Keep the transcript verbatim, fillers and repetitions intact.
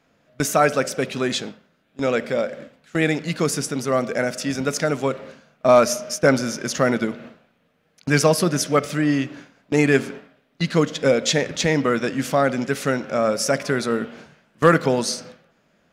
besides like speculation. You know, like uh, creating ecosystems around the N F Ts, and that's kind of what uh, Stems is, is trying to do. There's also this Web three native eco uh, cha chamber that you find in different uh, sectors or verticals